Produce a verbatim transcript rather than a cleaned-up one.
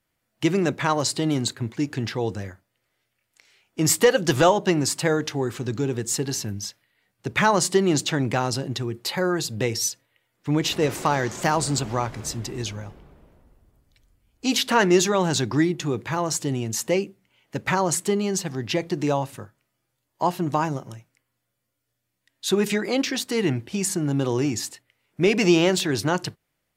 giving the Palestinians complete control there. Instead of developing this territory for the good of its citizens, the Palestinians turned Gaza into a terrorist base from which they have fired thousands of rockets into Israel. Each time Israel has agreed to a Palestinian state, the Palestinians have rejected the offer, often violently. So if you're interested in peace in the Middle East, maybe the answer is not to